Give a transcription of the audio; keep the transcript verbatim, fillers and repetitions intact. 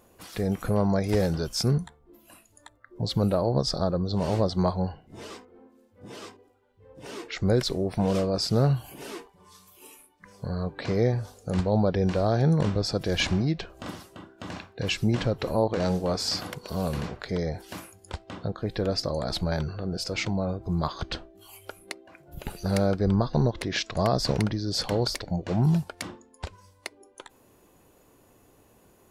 Den können wir mal hier hinsetzen. Muss man da auch was? Ah, da müssen wir auch was machen. Schmelzofen oder was, ne? Okay, dann bauen wir den da hin. Und was hat der Schmied? Der Schmied hat auch irgendwas. Ah, okay. Dann kriegt er das da auch erstmal hin. Dann ist das schon mal gemacht. Äh, wir machen noch die Straße um dieses Haus drumherum.